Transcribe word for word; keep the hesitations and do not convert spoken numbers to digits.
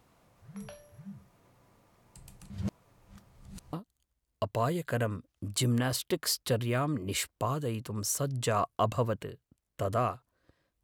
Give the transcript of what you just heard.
अपायकरं gymnastics चर्यां निष्पादयितुं सज्जा अभवत् तदा